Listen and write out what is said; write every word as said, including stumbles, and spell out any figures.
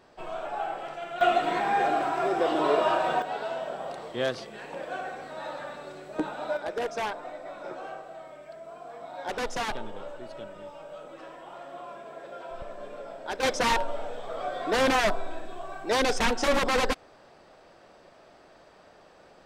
Yes. Adhyaksh, Adhyaksh, please continue. Adhyaksh, నేను నేను సంక్షేమ పథకం